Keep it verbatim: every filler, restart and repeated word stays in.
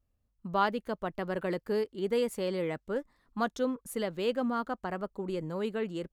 பாதிக்கப்பட்டவர்களுக்கு இதய செயலிழப்பு மற்றும் சில வேகமாக பரவக்கூடிய நோய்கள் ஏற்படும்.